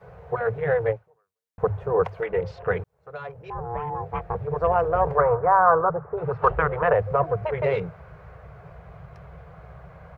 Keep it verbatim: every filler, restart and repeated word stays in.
We're here in Vancouver for two or three days straight. So the idea of rain, he goes, oh, I love rain. Yeah, I love it too, just for thirty minutes, not for three days.